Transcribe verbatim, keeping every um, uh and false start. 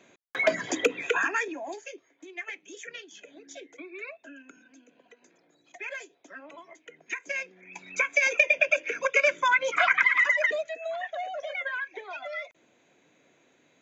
Fala aí, ouve. E não é bicho nem gente. Uhum. Hum, peraí. Já sei. Já sei. O telefone.